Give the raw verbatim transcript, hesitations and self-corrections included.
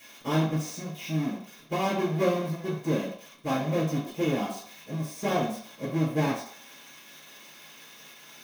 I beseech you, by the realms of the dead, by mental chaos and the silence of your vast